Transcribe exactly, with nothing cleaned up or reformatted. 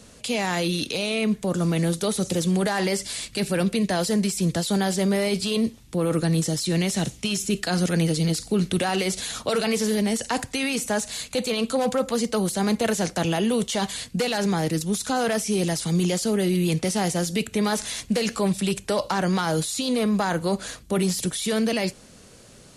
que hay eh, por lo menos dos o tres murales que fueron pintados en distintas zonas de Medellín por organizaciones artísticas, organizaciones culturales, organizaciones activistas que tienen como propósito justamente resaltar la lucha de las madres buscadoras y de las familias sobrevivientes a esas víctimas del conflicto armado. Sin embargo, por instrucción de la